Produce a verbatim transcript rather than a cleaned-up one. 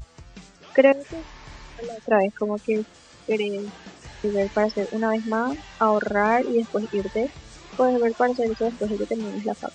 Creo que la otra vez, como que querés ver para hacer una vez más, ahorrar y después irte, puedes ver para hacer eso después de que termines la facu.